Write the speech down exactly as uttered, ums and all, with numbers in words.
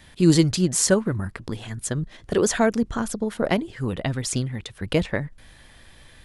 He was indeed so remarkably handsome that it was hardly possible for any who had ever seen her to forget her.